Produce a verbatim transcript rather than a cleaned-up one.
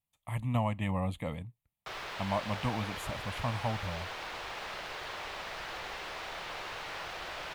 I had no idea where I was going. And my, my daughter was upset, so I was trying to hold her.